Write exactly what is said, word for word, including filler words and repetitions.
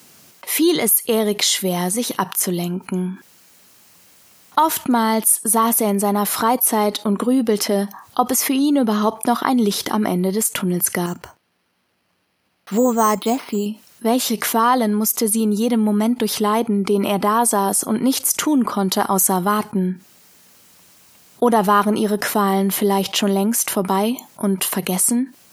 fiel es Erik schwer, sich abzulenken. Oftmals saß er in seiner Freizeit und grübelte, ob es für ihn überhaupt noch ein Licht am Ende des Tunnels gab. Wo war Jessie? Welche Qualen musste sie in jedem Moment durchleiden, den er dasaß und nichts tun konnte, außer warten? Oder waren ihre Qualen vielleicht schon längst vorbei und vergessen?